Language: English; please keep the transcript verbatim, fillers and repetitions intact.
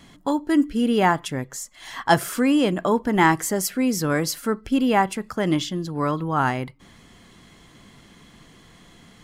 Open Pediatrics, a free and open access resource for pediatric clinicians worldwide.